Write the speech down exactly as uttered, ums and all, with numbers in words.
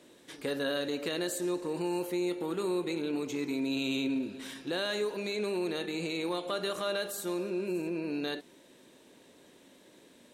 كذلك نسلكه في قلوب المجرمين لا يؤمنون به وقد خلت سنة